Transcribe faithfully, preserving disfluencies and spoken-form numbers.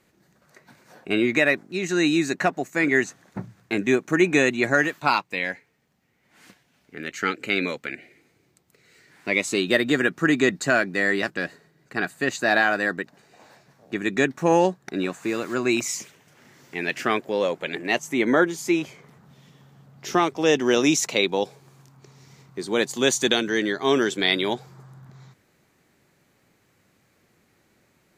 And you're going to usually use a couple fingers and do it pretty good. You heard it pop there. And the trunk came open. Like I say, you got to give it a pretty good tug there. You have to kind of fish that out of there, but give it a good pull and you'll feel it release and the trunk will open. And that's the emergency trunk lid release cable, is what it's listed under in your owner's manual.